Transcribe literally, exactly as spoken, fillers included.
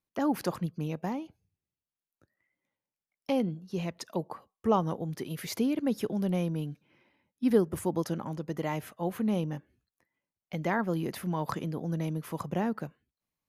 Daar hoeft toch niet meer bij? En je hebt ook plannen om te investeren met je onderneming. Je wilt bijvoorbeeld een ander bedrijf overnemen en daar wil je het vermogen in de onderneming voor gebruiken.